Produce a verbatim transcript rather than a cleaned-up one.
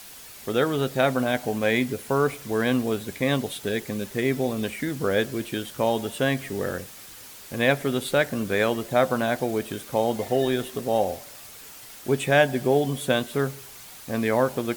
For there was a tabernacle made, the first, wherein was the candlestick, and the table, and the shewbread, which is called the sanctuary. And after the second veil, the tabernacle, which is called the holiest of all, which had the golden censer, and the ark of the